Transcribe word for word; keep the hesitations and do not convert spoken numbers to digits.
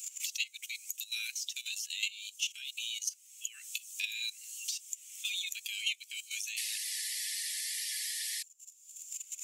stay between the last, who is a Chinese orc, and oh, Yumiko, Yumiko, who is a